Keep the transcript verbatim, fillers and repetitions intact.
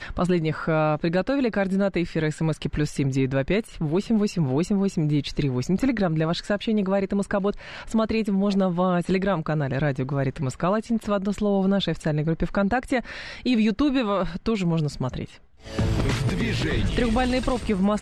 Последних а, приготовили. Координаты эфира смски плюс семь девять два пять восемь восемь восемь восемь девять четыре восемь. Телеграм для ваших сообщений «Говорит МСК-бот». Смотреть можно в телеграм-канале «Радио говорит МСК», латиница в одно слово, в нашей официальной группе ВКонтакте. И в Ютубе тоже можно смотреть. В движении. Трехбальные пробки в Москве.